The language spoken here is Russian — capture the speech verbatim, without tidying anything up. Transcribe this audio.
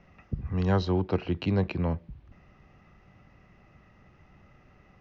меня зовут арлекино кино